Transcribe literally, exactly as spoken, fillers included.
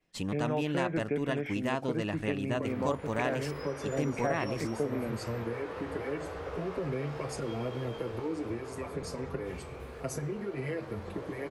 sino también la apertura al cuidado de las realidades corporales y temporales.